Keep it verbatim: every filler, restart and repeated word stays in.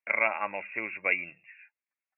amb els seus veïns.